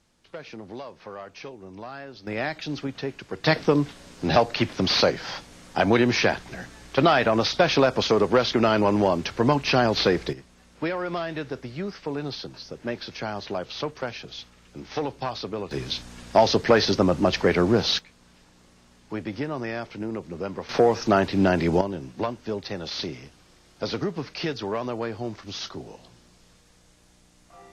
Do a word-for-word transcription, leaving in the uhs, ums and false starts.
expression of love for our children lies in the actions we take to protect them and help keep them safe. I'm William Shatner. Tonight, on a special episode of Rescue nine one one to promote child safety, we are reminded that the youthful innocence that makes a child's life so precious and full of possibilities also places them at much greater risk. We begin on the afternoon of November fourth, nineteen ninety-one in Blunteville, Tennessee, as a group of kids were on their way home from school.